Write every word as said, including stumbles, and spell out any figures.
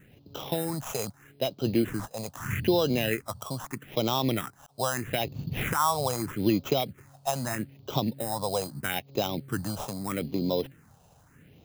cone shape that produces an extraordinary acoustic phenomenon, where in fact sound waves reach up and then come all the way back down, producing one of the most